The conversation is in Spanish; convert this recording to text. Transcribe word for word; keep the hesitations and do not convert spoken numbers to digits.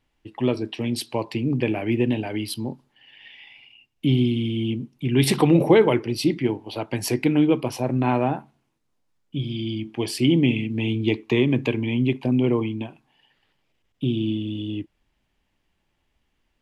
películas de Trainspotting, de la vida en el abismo, y, y lo hice como un juego al principio, o sea, pensé que no iba a pasar nada, y pues sí, me, me inyecté, me terminé inyectando heroína, y